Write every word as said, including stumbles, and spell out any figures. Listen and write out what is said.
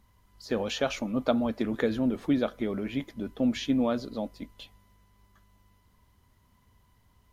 Ses recherches ont notamment été l'occasion de fouilles archéologiques de tombes chinoises antiques.